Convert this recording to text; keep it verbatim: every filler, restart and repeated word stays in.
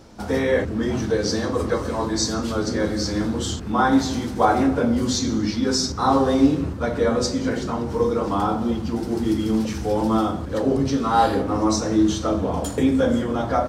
Até o meio de dezembro, até o final desse ano, nós realizemos mais de quarenta mil cirurgias, além daquelas que já estavam programadas e que ocorreriam de forma ordinária na nossa rede estadual. trinta mil na capital.